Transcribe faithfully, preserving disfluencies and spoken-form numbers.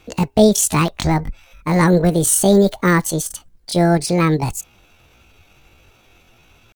a beefsteak club along with his scenic artist George Lambert.